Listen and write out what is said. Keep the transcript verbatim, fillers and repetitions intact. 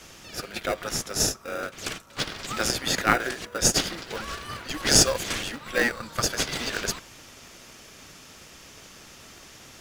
So, und ich glaube, dass, dass, äh, dass ich mich gerade über Steam und Ubisoft und Uplay und was weiß ich nicht alles